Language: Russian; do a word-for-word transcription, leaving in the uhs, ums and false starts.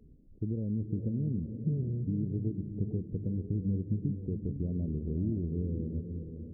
Собираем несколько мнений и выводите какое-то потом исследование арифметическое после анализа и уже